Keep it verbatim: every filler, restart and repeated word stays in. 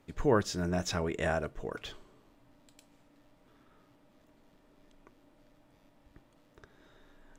ports, and then that's how we add a port.